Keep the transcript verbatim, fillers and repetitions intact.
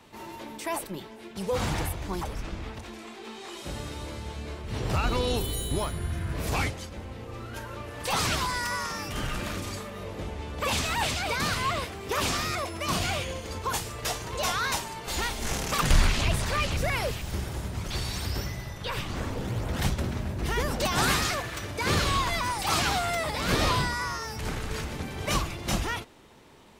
Trust me, you won't be disappointed. Battle one. Fight!